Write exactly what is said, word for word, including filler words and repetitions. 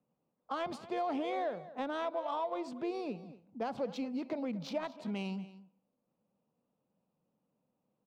I'm still here, and I will always be. That's what Jesus, you can reject me,